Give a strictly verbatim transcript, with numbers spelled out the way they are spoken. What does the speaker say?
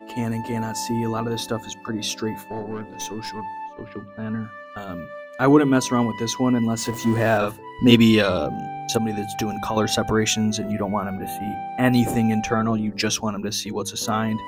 can and cannot see. A lot of this stuff is pretty straightforward, the social social planner. Um, I wouldn't mess around with this one unless if you have maybe um, somebody that's doing color separations and you don't want them to see anything internal, you just want them to see what's assigned.